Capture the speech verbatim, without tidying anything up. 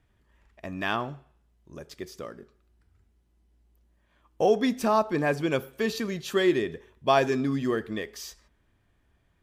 And now, let's get started. Obi Toppin has been officially traded by the New York Knicks.